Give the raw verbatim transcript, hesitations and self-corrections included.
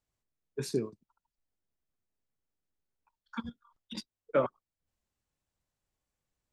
ですよ。